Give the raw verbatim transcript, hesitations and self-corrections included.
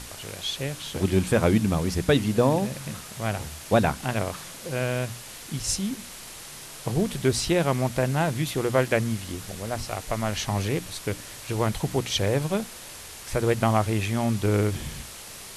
Je la cherche. Vous devez le faire à une main, oui, c'est pas évident. Voilà. Voilà. Alors, euh, ici, route de Sierra Montana vue sur le Val d'Anivier. Bon, voilà, ça a pas mal changé parce que je vois un troupeau de chèvres. Ça doit être dans la région de